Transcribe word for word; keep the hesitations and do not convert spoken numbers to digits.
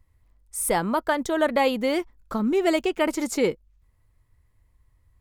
செம்ம கன்ட்ரோலர்டா இது, கம்மி விலைக்கே கிடைச்சிடுச்சு.